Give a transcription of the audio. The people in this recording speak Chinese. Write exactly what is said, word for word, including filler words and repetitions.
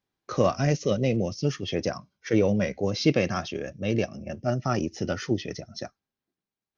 克埃瑟内默斯数学奖是由美国西北大学每两年颁发一次的数学奖项。